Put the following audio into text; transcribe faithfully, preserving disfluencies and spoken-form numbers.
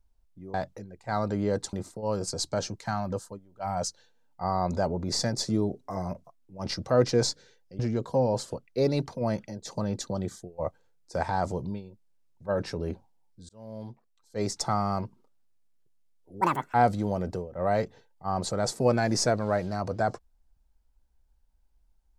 You are in the calendar year twenty-four. There's a special calendar for you guys um, that will be sent to you uh, once you purchase. And do your calls for any point in twenty twenty-four to have with me virtually. Zoom, FaceTime, whatever, however you want to do it, all right? Um, so that's four ninety-seven right now, but that